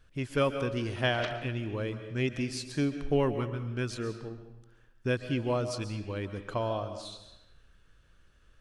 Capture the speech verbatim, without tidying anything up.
He felt that he had, anyway, made these two poor women miserable, that he was, anyway, the cause.